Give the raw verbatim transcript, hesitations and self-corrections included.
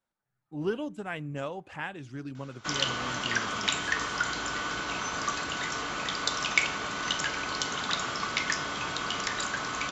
little did I know, Pat is really one of the preeminent engineers.